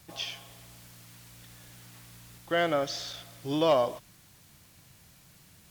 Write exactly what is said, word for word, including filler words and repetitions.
Grant us love